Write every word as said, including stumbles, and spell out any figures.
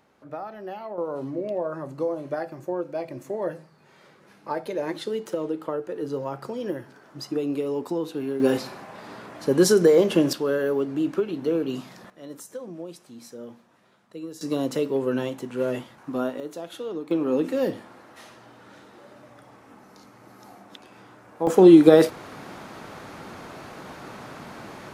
About an hour or more of going back and forth, back and forth, I could actually tell the carpet is a lot cleaner. Let's see if I can get a little closer here, guys. So this is the entrance where it would be pretty dirty, and it's still moisty, so I think this is going to take overnight to dry. But it's actually looking really good. Hopefully you guys